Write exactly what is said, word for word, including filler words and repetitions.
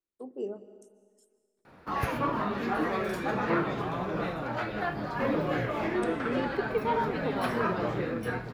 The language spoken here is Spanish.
Estúpido.